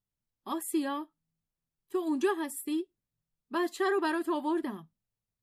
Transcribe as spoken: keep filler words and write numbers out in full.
آسیا، تو اونجا هستی؟ بچه رو برات آوردم.